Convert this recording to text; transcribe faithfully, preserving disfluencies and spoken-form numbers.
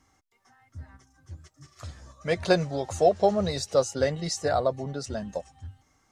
Mecklenburg-Vorpommern ist das ländlichste aller Bundesländer.